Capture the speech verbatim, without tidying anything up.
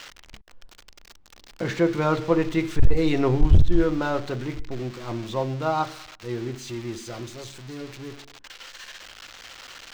Ein Stück Weltpolitik für die eine Haustür, meldet der Blickpunkt am Sonntag, der Witz wie es samstags verdeelt wird.